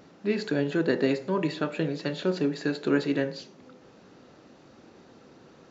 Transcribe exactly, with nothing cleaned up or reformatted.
This is to ensure that there is no disruption in essential services to residents